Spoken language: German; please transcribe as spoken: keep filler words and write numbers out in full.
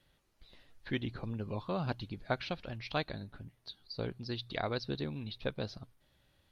Für die kommende Woche hat die Gewerkschaft einen Streik angekündigt, sollten sich die Arbeitsbedingungen nicht verbessern.